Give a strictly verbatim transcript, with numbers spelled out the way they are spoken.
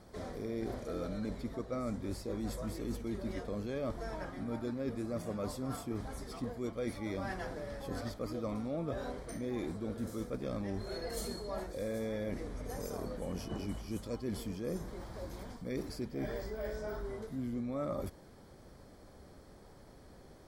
Et euh, mes petits copains de service, du service politique étrangère me donnaient des informations sur ce qu'ils ne pouvaient pas écrire, sur ce qui se passait dans le monde, mais dont ils ne pouvaient pas dire un mot. Et, euh, bon, je, je, je traitais le sujet, mais c'était plus ou moins...